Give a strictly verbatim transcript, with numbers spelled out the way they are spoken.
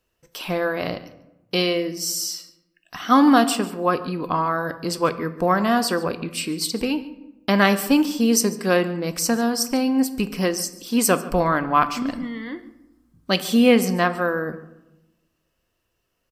Carrot is how much of what you are is what you're born as or what you choose to be. And I think he's a good mix of those things because he's a born watchman. Mm-hmm. Like, he is never